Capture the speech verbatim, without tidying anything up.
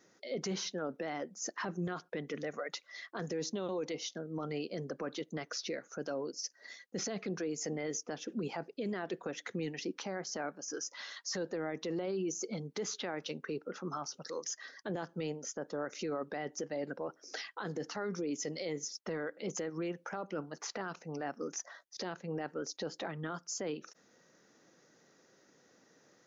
additional beds have not been delivered, and there's no additional money in the budget next year for those. The second reason is that we have inadequate community care services, so there are delays in discharging people from hospitals, and that means that there are fewer beds available. And the third reason is there is a real problem with staffing levels. Staffing levels just are not safe.